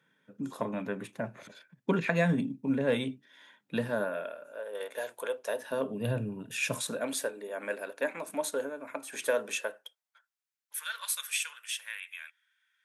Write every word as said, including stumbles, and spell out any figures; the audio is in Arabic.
بتخرّج ده بيشتغل. كل حاجة يعني يكون لها إيه، لها آآ لها الكُلّية بتاعتها وليها ال الشخص الأمثل اللي يعملها، لكن إحنا في مصر هنا ما حدّش بيشتغل بشهادته، وفي الغالب أصلًا في الشغل بالشهايد يعني.